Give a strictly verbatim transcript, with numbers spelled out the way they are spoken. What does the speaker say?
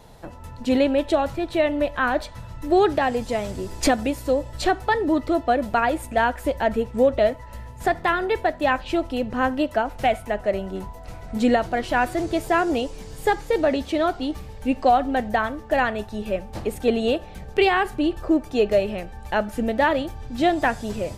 जिले में चौथे चरण में आज वोट डाले जाएंगे। छब्बीस सौ छप्पन बूथों पर बाईस लाख से अधिक वोटर सत्तानवे प्रत्याशियों के भाग्य का फैसला करेंगे। जिला प्रशासन के सामने सबसे बड़ी चुनौती रिकॉर्ड मतदान कराने की है। इसके लिए प्रयास भी खूब किए गए हैं। अब जिम्मेदारी जनता की है।